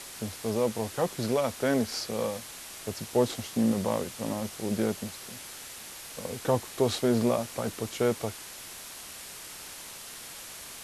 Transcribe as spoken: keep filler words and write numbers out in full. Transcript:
Isto zapravo, kako izgleda tenis kad se počneš njime baviti onako u djetinjstvu? Kako to sve izgleda, taj početak?